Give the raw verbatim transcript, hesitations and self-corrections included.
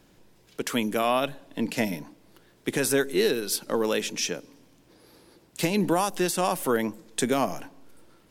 between God and Cain, because there is a relationship. Cain brought this offering to God.